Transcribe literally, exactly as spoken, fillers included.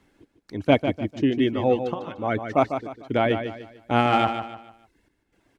In fact, if you've tuned in the whole time, I trust that today uh,